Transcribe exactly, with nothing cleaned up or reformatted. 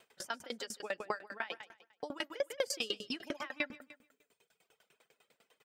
something just wouldn't work right. Well, with this machine, you can have your